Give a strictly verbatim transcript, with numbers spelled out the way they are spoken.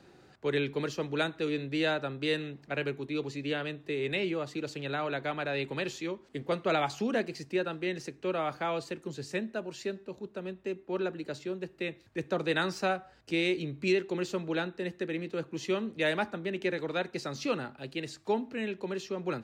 por el comercio ambulante hoy en día también ha repercutido positivamente en ello, así lo ha señalado la Cámara de Comercio. En cuanto a la basura que existía también, el sector ha bajado cerca de un sesenta por ciento justamente por la aplicación de, este, de esta ordenanza que impide el comercio ambulante en este perímetro de exclusión, y además también hay que recordar que sanciona a quienes compren el comercio ambulante.